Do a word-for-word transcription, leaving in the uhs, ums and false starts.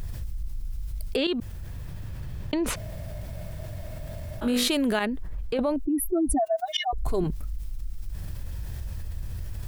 এই machine gun এবং পিস্তল চালানোয় সক্ষম।